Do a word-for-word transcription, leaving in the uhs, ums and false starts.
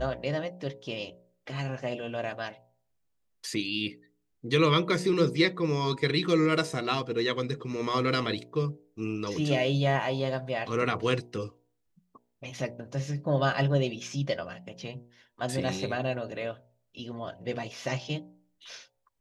No, netamente porque me carga el olor a mar. Sí. Yo lo banco hace unos días como que rico el olor a salado, pero ya cuando es como más olor a marisco, no Sí, mucho. ahí ya, ahí ya cambia Olor harto. a puerto. Exacto, entonces es como más algo de visita nomás, ¿caché? Más de una Sí. semana no creo. Y como de paisaje.